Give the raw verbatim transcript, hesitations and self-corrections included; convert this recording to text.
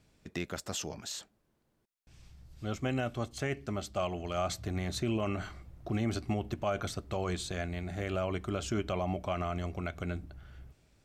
politiikasta Suomessa? No jos mennään tuhatseitsemänsataaluvulle asti, niin silloin kun ihmiset muutti paikasta toiseen, niin heillä oli kyllä syytä olla mukanaan jonkunnäköinen